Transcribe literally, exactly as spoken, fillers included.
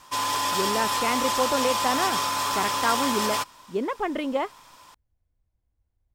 எல்லா scan ரிப்போர்ட்டும் late தானா? கரெக்டாவும் இல்ல. என்ன பண்றீங்க?